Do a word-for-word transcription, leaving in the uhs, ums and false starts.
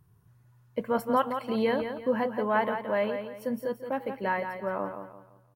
It was not clear who had the right of way since the traffic lights were off.